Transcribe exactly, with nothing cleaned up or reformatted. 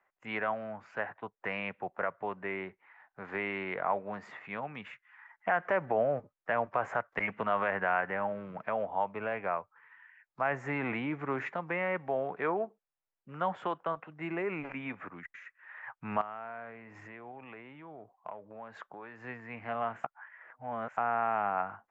tira um certo tempo para poder ver alguns filmes, é até bom, é um passatempo, na verdade, é um, é um hobby legal. Mas e livros também é bom. Eu não sou tanto de ler livros, mas eu leio algumas coisas em relação a